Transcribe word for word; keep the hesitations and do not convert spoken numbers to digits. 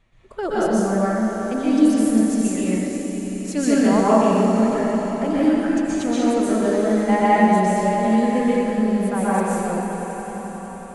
Quilt was warm, and you just listened to tears. Soon the dog became warmer, and you heard joints of little and bad music, and you lived in the sides of